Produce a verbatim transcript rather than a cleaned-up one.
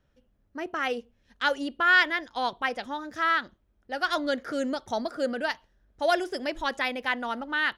ไม่ไปเอาอีป้านั่นออกไปจากห้องข้างๆแล้วก็เอาเงินคืนของเมื่อคืนมาด้วยเพราะว่ารู้สึกไม่พอใจในการนอนมาก